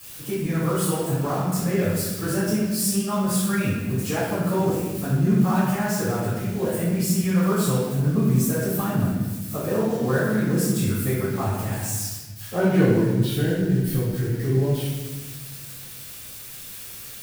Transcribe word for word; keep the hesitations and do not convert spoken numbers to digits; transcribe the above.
Cape Universal and Rotten Tomatoes, presenting Seen on the Screen with Jacqueline Coley, a new podcast about the people at N B C Universal and the movies that define them. Available wherever you listen to your favorite podcasts. I'm Joe Williams, fan and film critic of the Wall Street.